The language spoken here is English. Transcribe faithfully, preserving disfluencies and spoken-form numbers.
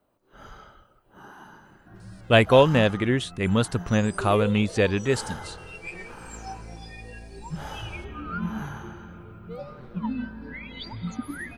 Like all navigators, they must have planted colonies at a distance.